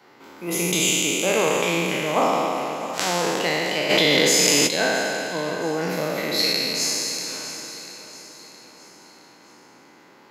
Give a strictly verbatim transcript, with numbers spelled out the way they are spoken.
using tissue paper or clean cloth, or you can keep it in the refrigerator or oven for a few seconds.